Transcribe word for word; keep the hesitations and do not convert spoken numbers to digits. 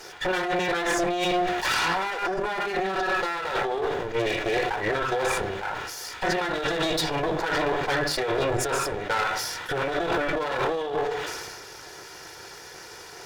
하나님의 말씀이 다 음악에 되어졌다라고 우리에게 알려주었습니다. 하지만 여전히 정복하지 못한 지역은 있었습니다. 그럼에도 불구하고